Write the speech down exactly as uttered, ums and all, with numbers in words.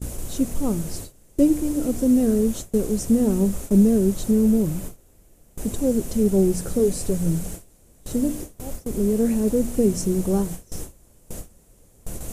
She paused, thinking of the marriage that was now a marriage no more. The toilet table was close to her. She looked absently at her haggard face in the glass.